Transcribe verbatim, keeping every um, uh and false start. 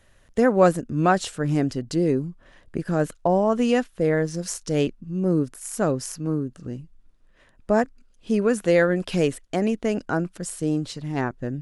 There wasn't much for him to do, because all the affairs of state moved so smoothly. But he was there in case anything unforeseen should happen,